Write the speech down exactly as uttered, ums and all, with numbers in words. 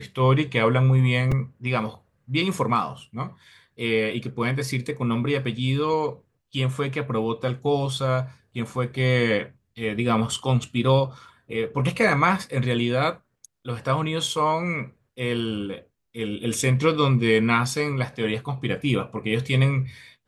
Story que hablan muy bien, digamos, bien informados, ¿no? Eh, y que pueden decirte con nombre y apellido quién fue que aprobó tal cosa, quién fue que, eh, digamos, conspiró. Eh, porque es que además, en realidad, los Estados Unidos son el, el, el centro donde nacen las teorías conspirativas, porque ellos tienen